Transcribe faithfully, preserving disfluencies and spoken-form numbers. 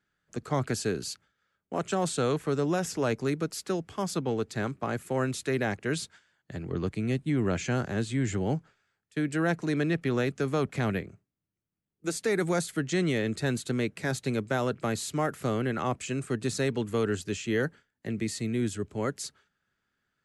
The Caucasus. Watch also for the less likely but still possible attempt by foreign state actors, and we're looking at you, Russia, as usual, to directly manipulate the vote counting. The state of West Virginia intends to make casting a ballot by smartphone an option for disabled voters this year, N B C News reports.